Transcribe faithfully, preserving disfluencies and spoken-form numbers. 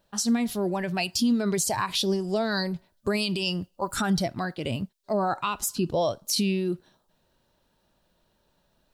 mastermind for one of my team members to actually learn branding or content marketing, or our ops people to